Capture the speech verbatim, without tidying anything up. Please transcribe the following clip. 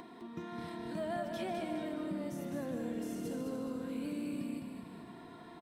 Love came and whispered a story.